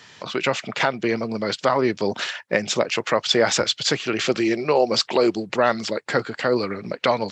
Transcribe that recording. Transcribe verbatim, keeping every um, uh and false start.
which often can be among the most valuable intellectual property assets, particularly for the enormous global brands like Coca-Cola and McDonald's.